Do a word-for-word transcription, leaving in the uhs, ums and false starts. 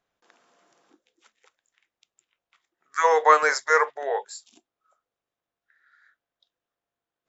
долбаный sberbox